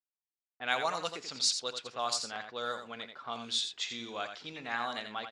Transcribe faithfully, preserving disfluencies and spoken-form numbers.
And I want to look at some splits with Austin Ekeler when it comes to uh, Keenan Allen and Mike